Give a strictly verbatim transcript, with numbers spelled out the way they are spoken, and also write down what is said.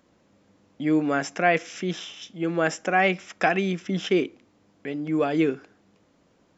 you must try fish you must try Curry Fish Head when you are here